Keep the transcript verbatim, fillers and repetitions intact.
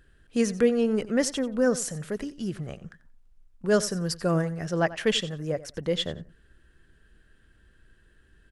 He's bringing Mister Wilson for the evening. Wilson was going as electrician of the expedition.